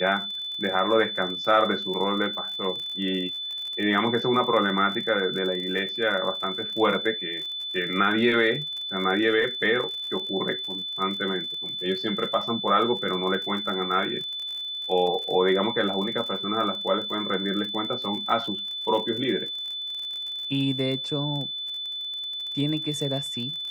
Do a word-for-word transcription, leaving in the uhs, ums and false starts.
ya dejarlo descansar de su rol de pastor. Y, y digamos que esa es una problemática de, de la iglesia bastante fuerte que, que nadie ve, o sea, nadie ve, pero que ocurre constantemente. Como que ellos siempre pasan por algo, pero no le cuentan a nadie. O, o digamos que las únicas personas a las cuales pueden rendirles cuentas son a sus propios líderes. Y de hecho, tiene que ser así,